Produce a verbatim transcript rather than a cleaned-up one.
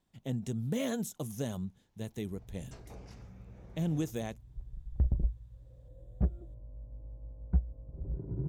and demands of them that they repent. And with that,